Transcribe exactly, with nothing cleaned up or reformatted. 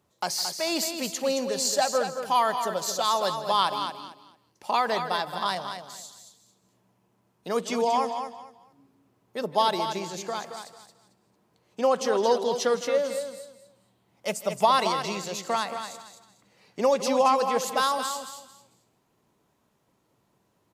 a space between the severed parts of a solid body parted by violence. You know what you are? You're the body of Jesus Christ. You know what your local church is? It's the body of Jesus Christ. You know what you are with your spouse?